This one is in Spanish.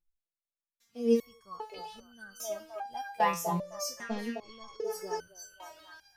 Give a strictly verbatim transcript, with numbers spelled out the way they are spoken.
Edificó el gimnasio, la casa municipal y los juzgados.